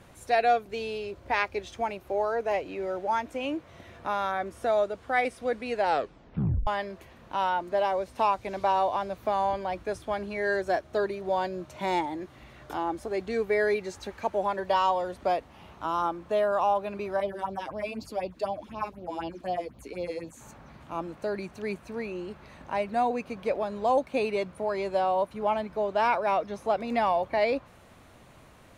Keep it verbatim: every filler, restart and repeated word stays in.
instead of the package twenty-four that you are wanting. Um, so the price would be the one um, that I was talking about on the phone. Like this one here is at thirty-one ten. Um, so they do vary just a couple hundred dollars, but um, they're all going to be right around that range. So I don't have one that is um, the thirty-three three. I know we could get one located for you though. If you wanted to go that route, just let me know, okay?